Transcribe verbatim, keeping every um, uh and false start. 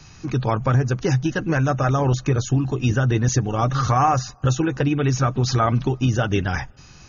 के तौर पर है, जबकि हकीकत में अल्लाह ताला और उसके रसूल को ईजा देने से मुराद खास रसूल करीम अलैहिस्सलातु वस्सलाम को ईजा देना है।